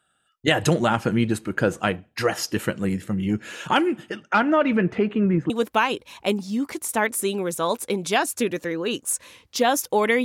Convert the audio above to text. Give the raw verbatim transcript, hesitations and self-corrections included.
Yeah, don't laugh at me just because I dress differently from you. I'm I'm not even taking these with Byte, and you could start seeing results in just two to three weeks. Just order